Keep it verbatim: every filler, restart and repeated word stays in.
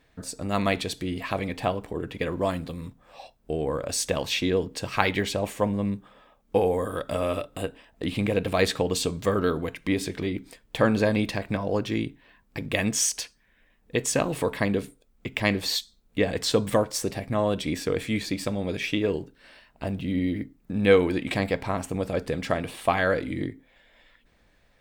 And that might just be having a teleporter to get around them, or a stealth shield to hide yourself from them, or uh, a, you can get a device called a subverter, which basically turns any technology against itself, or kind of, it kind of, yeah, it subverts the technology. So if you see someone with a shield and you know that you can't get past them without them trying to fire at you,